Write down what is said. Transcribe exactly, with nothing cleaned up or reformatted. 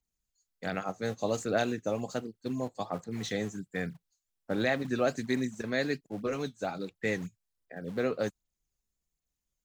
يعني حرفيا خلاص الاهلي طالما خد القمه فحرفيا مش هينزل تاني. فاللعب دلوقتي بين الزمالك وبيراميدز على التاني، يعني بيراميدز